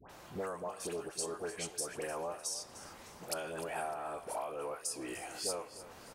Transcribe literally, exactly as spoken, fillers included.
neuromuscular disorder patients like A L S, and then we have auto S U V. So